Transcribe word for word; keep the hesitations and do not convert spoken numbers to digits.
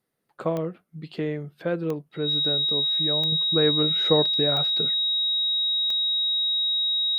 Carr became federal president of Young Labor shortly after.